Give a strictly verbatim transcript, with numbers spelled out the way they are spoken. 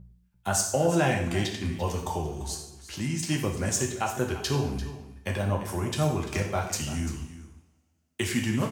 As all are engaged in other calls, please leave a message after the tone and an operator will get back to you. If you do not